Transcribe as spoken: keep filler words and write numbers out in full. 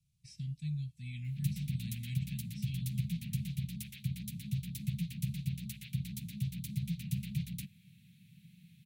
Something of the universal language and soul.